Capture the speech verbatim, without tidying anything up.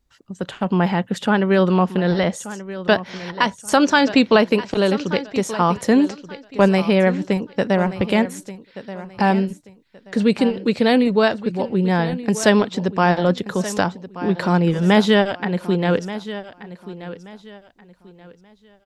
off the top of my head, because trying to reel them off in a list. But I, sometimes people, I think, feel a little bit disheartened when they hear everything that they're up against. Um, because we can we can only work with what we know, and so much of the biological stuff we can't even measure, and if we know it's